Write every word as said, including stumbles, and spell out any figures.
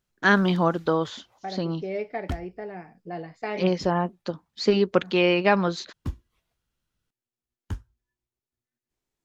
Ah, mejor dos, para que sí. quede cargadita la, la lasaña. Exacto, sí, porque digamos,